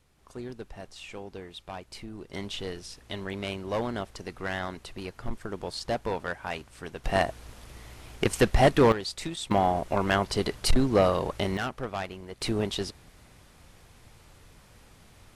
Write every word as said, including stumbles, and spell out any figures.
Clear the pet's shoulders by two inches and remain low enough to the ground to be a comfortable step-over height for the pet. If the pet door is too small or mounted too low and not providing the two inches